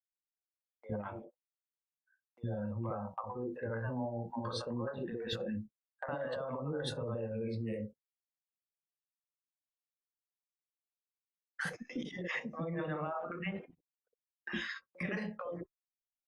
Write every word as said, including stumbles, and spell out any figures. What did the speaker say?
Ya, ya lupa. Aku kira-kira mau mau pesan baju deh besok nih. Karena ada cabang dulu di Surabaya guys dia. Iya, mau nyampe lapar nih. Kira kalau